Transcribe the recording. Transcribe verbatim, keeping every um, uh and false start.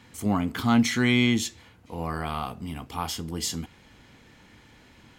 foreign countries or, uh, you know, possibly some